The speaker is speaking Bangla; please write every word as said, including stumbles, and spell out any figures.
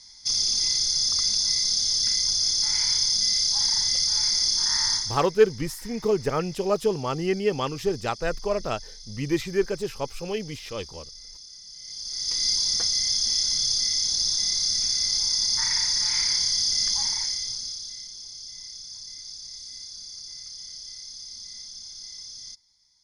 ভারতের বিশৃঙ্খল যান চলাচল মানিয়ে নিয়ে মানুষের যাতায়াত করাটা বিদেশীদের কাছে সবসময়ই বিস্ময়কর।